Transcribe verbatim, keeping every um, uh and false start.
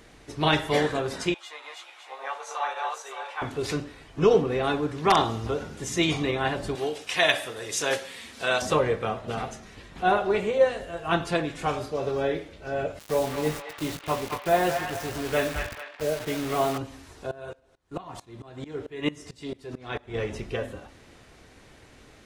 It's my fault. I was teaching on the other side of the campus, and normally I would run, but this evening I had to walk carefully, so uh, sorry about that. Uh, we're here, uh, I'm Tony Travers, by the way, uh, from the Institute of Public Affairs. This is an event uh, being run uh, largely by the European Institute and the I P A together.